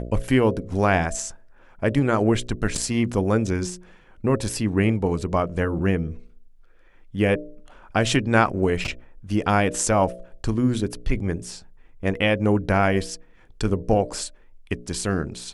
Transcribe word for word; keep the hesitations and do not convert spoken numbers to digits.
a field glass. I do not wish to perceive the lenses, nor to see rainbows about their rim. Yet I should not wish the eye itself to lose its pigments, and add no dyes to the bulks it discerns.